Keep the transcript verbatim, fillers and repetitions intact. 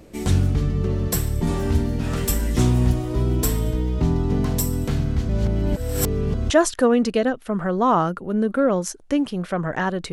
Just going to get up from her log when the girls, thinking from her attitude